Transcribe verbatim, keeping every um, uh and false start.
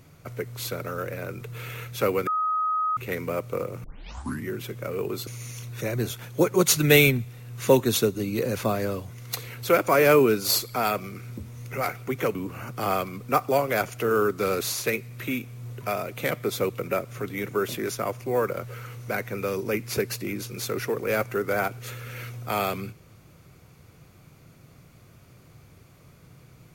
Epic Center, and so when the came up a few years ago, it was fabulous. What what's the main focus of the F I O? So F I O is um, we go um, not long after the Saint Pete uh, campus opened up for the University of South Florida back in the late sixties, and so shortly after that. Um,